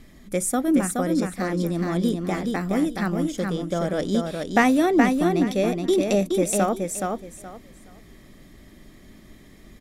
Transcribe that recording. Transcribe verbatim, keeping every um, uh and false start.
احتساب مخارج تامین مالی در بهای تمام شده دارایی بیان می‌کنه که این احتساب